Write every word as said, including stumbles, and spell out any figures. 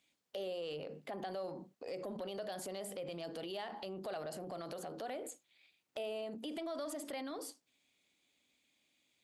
eh, cantando, eh, componiendo canciones eh, de mi autoría en colaboración con otros autores. Eh, y tengo dos estrenos.